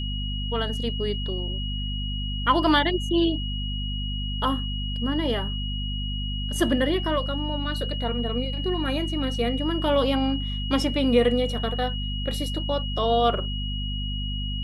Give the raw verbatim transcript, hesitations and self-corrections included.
Kepulauan Seribu itu. Aku kemarin sih, ah gimana ya? Sebenarnya kalau kamu mau masuk ke dalam-dalamnya itu lumayan sih Mas Yan. Cuman kalau yang masih pinggirnya Jakarta Persis itu kotor.